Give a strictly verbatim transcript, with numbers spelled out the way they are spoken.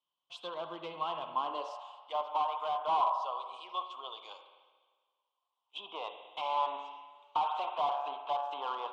their everyday lineup minus Yasmani Grandal, so he looked really good. He did, and I think that's the that's the area